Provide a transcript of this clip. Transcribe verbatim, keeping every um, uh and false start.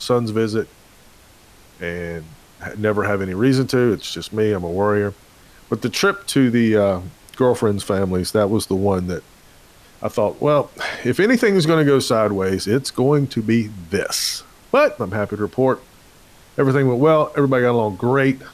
son's visit and never have any reason to. It's just me. I'm a warrior. But the trip to the uh, girlfriend's families, that was the one that I thought, well, if anything is going to go sideways, it's going to be this. But I'm happy to report everything went well. Everybody got along great.